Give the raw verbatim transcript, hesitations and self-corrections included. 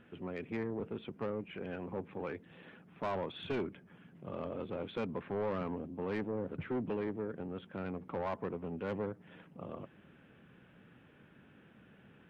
may adhere with this approach and hopefully follow suit. Uh, as I've said before, I'm a believer, a true believer in this kind of cooperative endeavor. Uh,